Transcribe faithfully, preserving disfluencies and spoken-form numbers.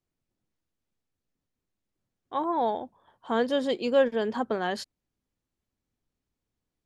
哦，好像就是一个人，他本来是